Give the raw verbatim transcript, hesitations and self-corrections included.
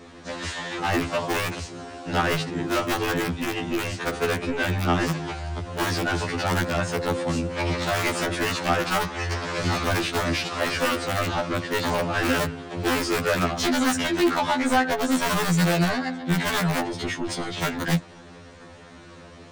Einfach und leicht über die Köpfe der Kinder hinein. Die sind einfach total begeistert davon. Da geht es natürlich weiter. Dann hat man nicht nur ein Streichholz, sondern hat natürlich auch eine Hose danach. Ich habe das Campingkocher gesagt, aber es ist eine Hose, ne? Die kann ja auch aus der Schulzeit.